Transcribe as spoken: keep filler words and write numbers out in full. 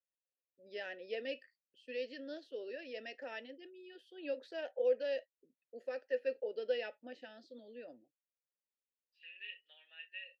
Yani, yemek süreci nasıl oluyor? Yemekhanede mi yiyorsun yoksa orada ufak tefek odada yapma şansın oluyor mu? Şimdi normalde